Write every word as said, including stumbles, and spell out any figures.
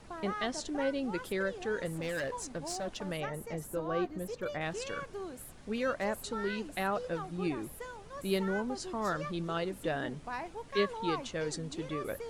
In estimating the character and merits of such a man as the late Mister Astor, we are apt to leave out of view the enormous harm he might have done if he had chosen to do it.